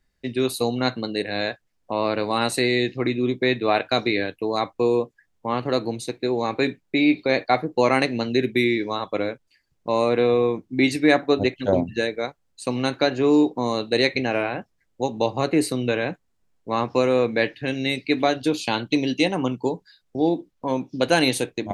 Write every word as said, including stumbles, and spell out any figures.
जो सोमनाथ मंदिर है, और वहाँ से थोड़ी दूरी पे द्वारका भी है, तो आप वहाँ थोड़ा घूम सकते हो। वहाँ पे भी क- काफी पौराणिक मंदिर भी वहाँ पर है, और बीच भी आपको देखने अच्छा। को मिल जाएगा। सोमनाथ का जो अ, दरिया किनारा है वो बहुत ही सुंदर है। वहाँ पर बैठने के बाद जो शांति मिलती है ना मन को, वो अ, बता नहीं सकते।